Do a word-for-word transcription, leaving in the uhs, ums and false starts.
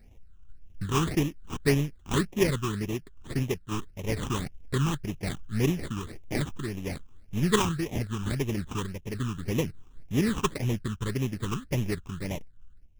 Brazil, Spain, ஐக்கிய அரபு Emirate, Singapore, Russia, தென்னாப்பிரிக்கா, மொரீஷியஸ், ஆஸ்திரேலியா, இங்கிலாந்து ஆகிய நாடுகளைச் சேர்ந்த பிரதிநிதிகளும் யுனிசெஃப் அமைப்பின் பிரதிநிதிகளும் பங்கேற்கின்றனர்.